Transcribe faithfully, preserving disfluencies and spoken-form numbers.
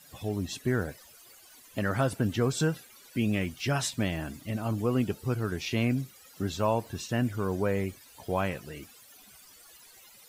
the Holy Spirit. And her husband Joseph, being a just man and unwilling to put her to shame, resolved to send her away quietly.